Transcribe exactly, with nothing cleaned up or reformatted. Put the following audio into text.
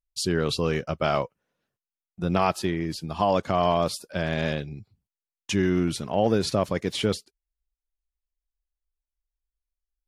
seriously about the Nazis and the Holocaust and Jews and all this stuff. Like, it's just,